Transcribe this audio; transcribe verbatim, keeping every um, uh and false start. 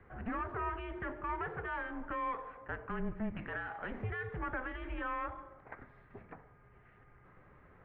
上層に直行バスが運行。学校に着いてから美味しいランチも食べれるよ。